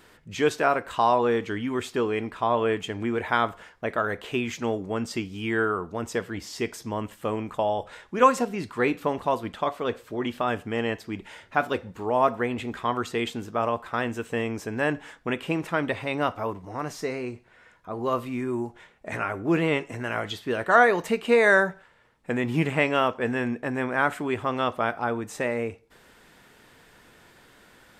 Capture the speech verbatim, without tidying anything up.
just out of college or you were still in college, and we would have like our occasional once a year or once every six month phone call. We'd always have these great phone calls. We'd talk for like forty-five minutes. We'd have like broad ranging conversations about all kinds of things. And then when it came time to hang up, I would want to say, I love you, and I wouldn't. And then I would just be like, all right, well, take care. And then you'd hang up. And then, and then after we hung up, I, I would say,